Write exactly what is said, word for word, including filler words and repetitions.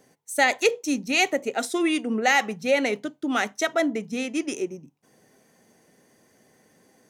sa a ƴetti jeetati a sowi ɗum laaɓi jeenayi tottuma caɓanɗe jeeɗiɗi e ɗiɗi.